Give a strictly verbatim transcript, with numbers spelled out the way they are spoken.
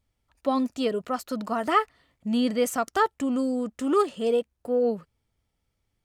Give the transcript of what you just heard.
पङ्क्तिहरू प्रस्तुत गर्दा निर्देशक त टुलुटुलु हेरेको!